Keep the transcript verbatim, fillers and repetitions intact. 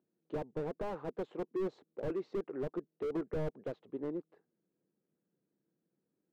क्या bہٕ ہٮ۪کا ہتس رۄپیَس پالی سیٹ لۄکٕٹۍ ٹیبٕل ٹاپ ڈسٹ بِن أنِتھ؟